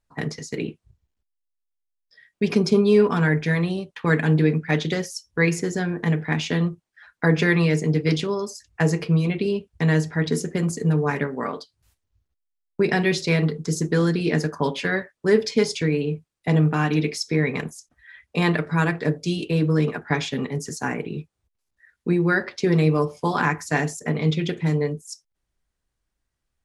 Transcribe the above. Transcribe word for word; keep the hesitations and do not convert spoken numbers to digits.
authenticity. We continue on our journey toward undoing prejudice, racism, and oppression, our journey as individuals, as a community, and as participants in the wider world. We understand disability as a culture, lived history, and embodied experience, and a product of de-abling oppression in society. We work to enable full access and interdependence